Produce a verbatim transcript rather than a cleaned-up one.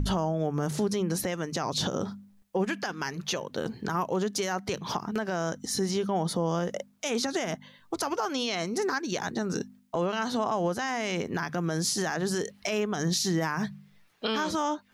从我们附近的 seven 叫车，我就等蛮久的，然后我就接到电话，那个司机跟我说：“哎、欸，小姐，我找不到你耶，你在哪里啊？”这样子，我就跟他说：“哦，我在哪个门市啊？就是 A 门市啊。嗯”他说：“